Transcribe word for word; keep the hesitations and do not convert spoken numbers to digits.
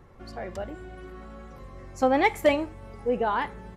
Sorry, buddy. So the next thing we got